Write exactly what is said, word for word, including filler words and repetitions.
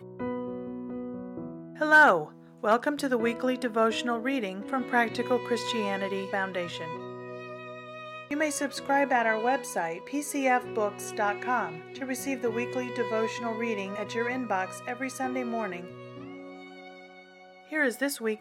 Hello, welcome to the weekly devotional reading from Practical Christianity Foundation. You may subscribe at our website, p c f books dot com, to receive the weekly devotional reading at your inbox every Sunday morning. Here is this week's